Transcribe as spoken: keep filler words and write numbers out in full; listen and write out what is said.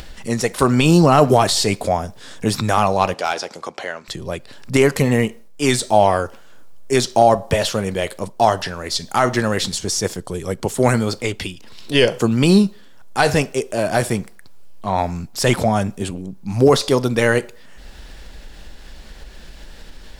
And it's like, for me, when I watch Saquon, there's not a lot of guys I can compare him to. Like, Derrick Henry is our is our best running back of our generation, our generation specifically. Like, before him, it was A P. Yeah. For me, I think uh, I think um, Saquon is more skilled than Derrick.